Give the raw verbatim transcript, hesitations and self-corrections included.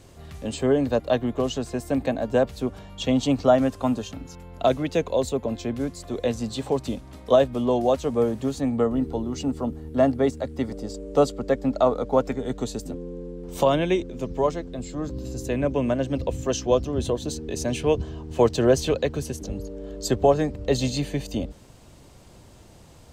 ensuring that agricultural system can adapt to changing climate conditions. Agritech also contributes to S D G fourteen, life below water, by reducing marine pollution from land-based activities, thus protecting our aquatic ecosystem. Finally, the project ensures the sustainable management of freshwater resources essential for terrestrial ecosystems, supporting S D G fifteen.